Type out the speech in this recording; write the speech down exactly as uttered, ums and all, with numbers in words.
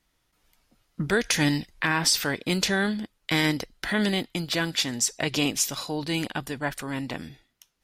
Bertrand asked for interim and permanent injunctions against the holding of the referendum.